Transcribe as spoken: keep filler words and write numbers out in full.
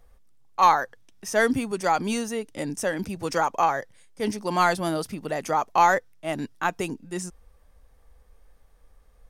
art. Certain people drop music and certain people drop art. Kendrick Lamar is one of those people that drop art, and I think this is